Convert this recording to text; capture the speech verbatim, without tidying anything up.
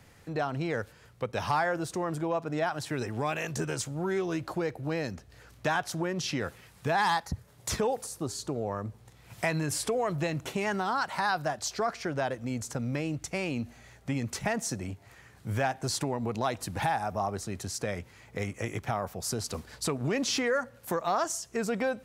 down here, but the higher the storms go up in the atmosphere, they run into this really quick wind. That's wind shear. That tilts the storm, and the storm then cannot have that structure that it needs to maintain the intensity that the storm would like to have, obviously, to stay a, a, a powerful system. So wind shear for us is a good